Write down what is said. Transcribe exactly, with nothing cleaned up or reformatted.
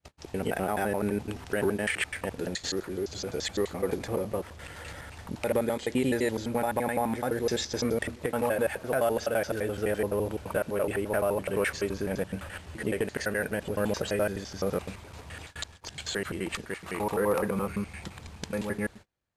you know, Alan Brenish and the screw into above. But on the key was one of my mother's sisters and pick on the level of sizes available that way you have all the bush pieces and you can experiment with more sizes. So, straight for each, or I don't know, when you're